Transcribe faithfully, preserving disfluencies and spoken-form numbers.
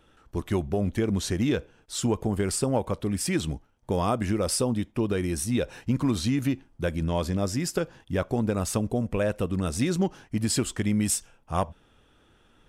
porque o bom termo seria sua conversão ao catolicismo, com a abjuração de toda a heresia, inclusive da gnose nazista, e a condenação completa do nazismo e de seus crimes.